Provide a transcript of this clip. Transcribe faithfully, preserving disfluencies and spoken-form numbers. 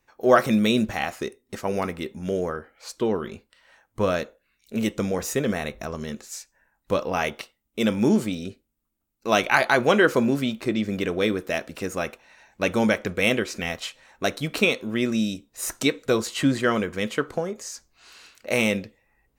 Or I can main path it if I want to get more story, but get the more cinematic elements. But like in a movie, like I, I wonder if a movie could even get away with that, because like like going back to Bandersnatch, like you can't really skip those choose your own adventure points. And